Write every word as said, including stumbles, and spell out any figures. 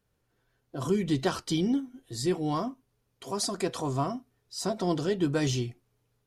Rue des Tartines, zéro un, trois cent quatre-vingts Saint-André-de-Bâgé